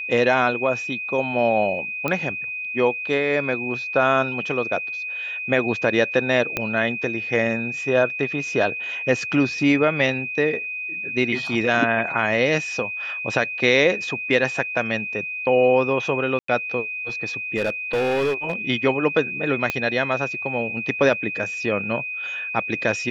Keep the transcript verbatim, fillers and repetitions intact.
Era algo así como, un ejemplo, yo que me gustan mucho los gatos, me gustaría tener una inteligencia artificial exclusivamente dirigida a eso, o sea, que supiera exactamente todo sobre los gatos, que supiera todo, y yo lo pe- me lo imaginaría más así como un tipo de aplicación, ¿no? Aplicación